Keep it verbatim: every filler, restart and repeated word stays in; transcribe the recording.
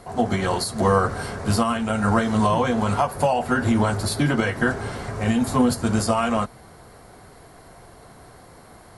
Automobiles were designed under Raymond Loewy, and when Huff faltered, he went to Studebaker and influenced the design on